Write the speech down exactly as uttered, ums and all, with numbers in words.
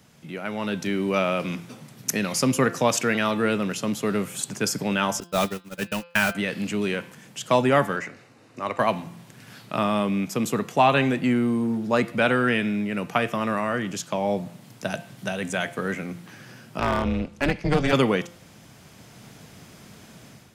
I want to do, um, you know, some sort of clustering algorithm or some sort of statistical analysis algorithm that I don't have yet in Julia. Just call the R version, not a problem. Um, some sort of plotting that you like better in, you know, Python or R, you just call that that exact version. Um, and it can go the other way.